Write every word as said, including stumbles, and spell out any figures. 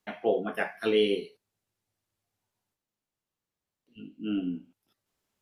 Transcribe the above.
โผล่มาจากทะเลอืม